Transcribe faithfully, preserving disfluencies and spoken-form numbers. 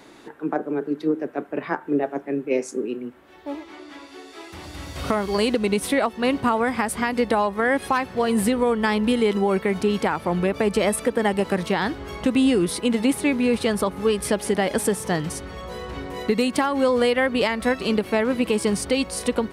empat koma tujuh tetap berhak mendapatkan B S U ini. Currently, the Ministry of Manpower has handed over five point zero nine million worker data from B P J S Ketenagakerjaan to be used in the distributions of wage subsidy assistance. The data will later be entered in the verification stage to complete